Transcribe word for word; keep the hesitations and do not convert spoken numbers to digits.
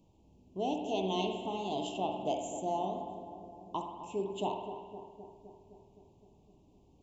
Where can I find a shop that sells Accucheck?